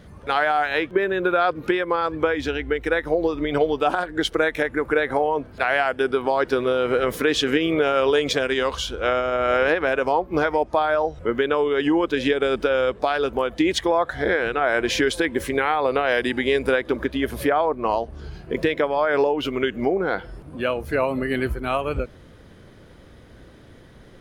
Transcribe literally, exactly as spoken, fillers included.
Nou ja, ik ben inderdaad een paar maanden bezig. Ik ben krijg honderd, mijn honderd dagen gesprek heb ik nog krijg gewoon. Nou ja, er, er waait een, een frisse wien uh, links en rechts. Uh, hey, we hebben wanten, hebben al peil. We zijn nu uh, is hier het uh, pilot met de tiidsklok. Hey, nou ja, de just ik, de finale, nou ja, die begint direct om een kwartier van vier al. Ik denk dat we al een loze minuut moeten. Ja, of jou begin de finale. Dat...